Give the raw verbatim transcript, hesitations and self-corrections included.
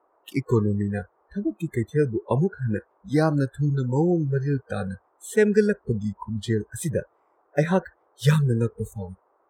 ꯏꯀꯣꯅꯣꯃꯤꯅ ꯊꯕꯛꯀꯤ ꯀꯩꯊꯦꯜꯕꯨ ꯑꯃꯨꯛ ꯍꯟꯅ ꯌꯥꯝꯅ ꯊꯨꯅ ꯃꯑꯣꯡ ꯃꯔꯤꯜ ꯇꯥꯅ ꯁꯦꯝꯒꯠꯂꯛꯄꯒꯤ ꯈꯣꯡꯖꯦꯜ ꯑꯁꯤꯗ ꯑꯩꯍꯥꯛ ꯌꯥꯝꯅ ꯉꯛꯄ ꯐꯥꯎꯏ ꯫